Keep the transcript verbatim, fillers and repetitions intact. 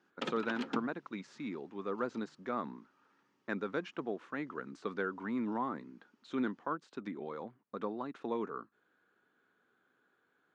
are then hermetically sealed with a resinous gum, and the vegetable fragrance of their green rind soon imparts to the oil a delightful odor.